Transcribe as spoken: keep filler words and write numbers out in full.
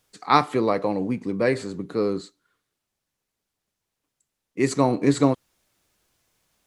I feel like on a weekly basis, because it's going it's going